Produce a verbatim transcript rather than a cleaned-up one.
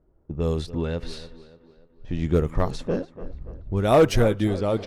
those lifts, should you go to CrossFit? What I would try to do is I would